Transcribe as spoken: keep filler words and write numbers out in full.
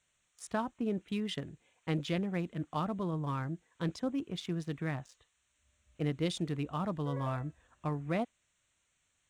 Stop the infusion and generate an audible alarm until the issue is addressed. In addition to the audible alarm, a red